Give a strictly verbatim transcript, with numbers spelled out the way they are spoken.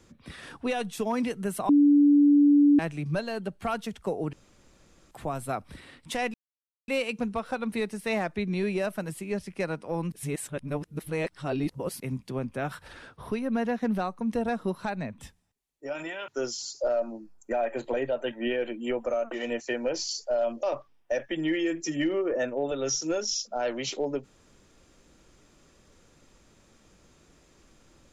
We are joined this afternoon by Chadley Miller, the project coordinator Khwaza. Chadley, ek moet begin om vir jou te sê Happy New Year van die eerste keer dat ons ses nou die Galibos in twintig. Goeiemiddag en welkom terug. Hoe gaan dit? Ja nee, dis um ja, ek is bly dat ek weer hier op Radio N F M is. Um oh, Happy New Year to you and all the listeners. I wish all the